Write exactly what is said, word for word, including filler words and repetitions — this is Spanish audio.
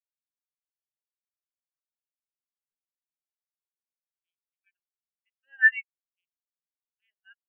Dar